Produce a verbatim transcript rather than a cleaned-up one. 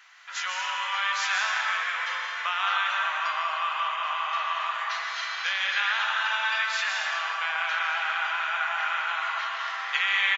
Joy shall fill my heart, then I shall bow.